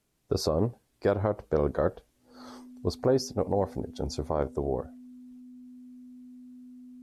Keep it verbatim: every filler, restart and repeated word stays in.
The son, Gerhard Belgardt, was placed in an orphanage and survived the war.